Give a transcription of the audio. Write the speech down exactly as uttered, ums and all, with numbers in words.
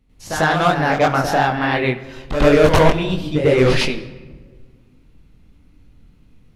Sano Nagamasa married Toyotomi Hideyoshi.